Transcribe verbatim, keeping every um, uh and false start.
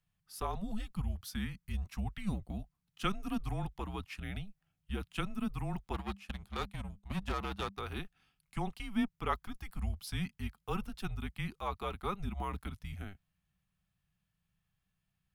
सामूहिक रूप से इन चोटियों को चंद्रद्रोण पर्वत श्रेणी या चंद्रद्रोण पर्वत श्रृंखला के रूप में जाना जाता है, क्योंकि वे प्राकृतिक रूप से एक अर्धचंद्र के आकार का निर्माण करती हैं।